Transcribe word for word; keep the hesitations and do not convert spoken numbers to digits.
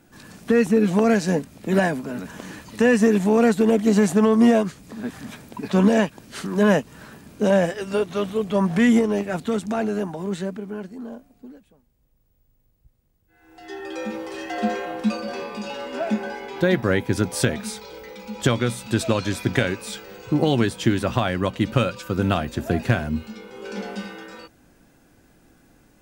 Τέσσερις φορές, ε, live έκανε. Τέσσερις φορές τον έπιασε αστυνομία. Τον, ναι, ναι, ναι, το, το, το, τον πήγαινε, αυτός πάλι δεν μπορούσε, έπρεπε να έρθει να δουλέψει. Daybreak is at six. Jogos dislodges the goats, who always choose a high rocky perch for the night if they can.